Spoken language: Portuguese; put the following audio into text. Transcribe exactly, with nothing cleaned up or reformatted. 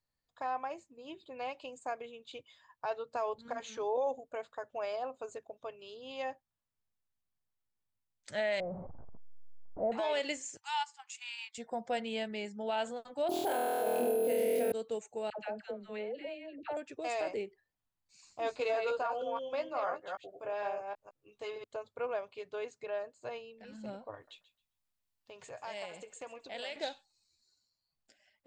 ficar mais livre, né? Quem sabe a gente adotar outro Uhum. cachorro pra ficar com ela, fazer companhia. É. É bom, Aí, eles gostam de, de companhia mesmo. O Aslan gostava, porque a gente adotou, ficou atacando ele e ele parou de gostar é, dele. é, eu queria adotar um menor, tipo, pra não ter tanto problema, porque dois grandes aí, Aham. misericórdia. Tem que ser, a casa tem É, que ser muito é grande. legal.